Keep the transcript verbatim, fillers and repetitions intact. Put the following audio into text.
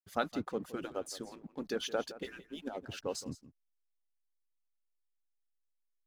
fand die Konföderation und der Stadt Elmina geschlossen.